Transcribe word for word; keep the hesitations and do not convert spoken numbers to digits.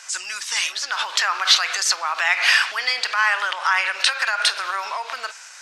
Some new things. I was in a hotel much like this a while back, went in to buy a little item, took it up to the room, opened the